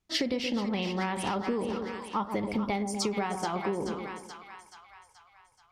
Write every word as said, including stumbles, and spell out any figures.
Traditional name Ras Al Ghul, often condensed to Ras Al Ghul.